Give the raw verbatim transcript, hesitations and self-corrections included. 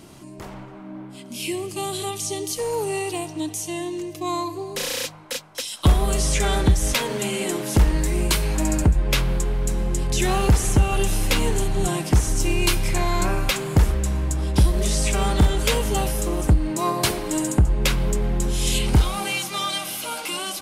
You got hopped into it at my tempo. Always trying to send me up for rehab. Drugs started feeling like a sticker. I'm just trying to live life for the moment.